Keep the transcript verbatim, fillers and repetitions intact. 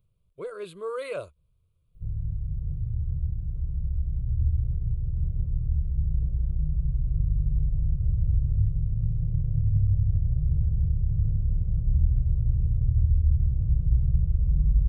Where is Maria?